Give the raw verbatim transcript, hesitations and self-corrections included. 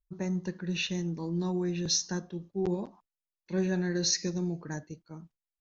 empenta creixent del nou eix statu quo: regeneració democràtica.